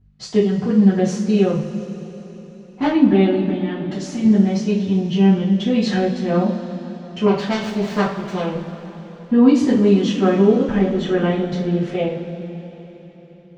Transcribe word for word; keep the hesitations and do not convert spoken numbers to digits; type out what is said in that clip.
stood and put in the Bastille. Having barely been able to send a message in German to his hotel to a faithful secretary, who instantly destroyed all the papers relating to the affair.